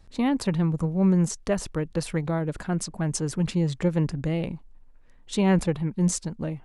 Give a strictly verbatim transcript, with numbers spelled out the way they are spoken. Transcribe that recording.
She answered him with a woman's desperate disregard of consequences when she is driven to bay. She answered him instantly.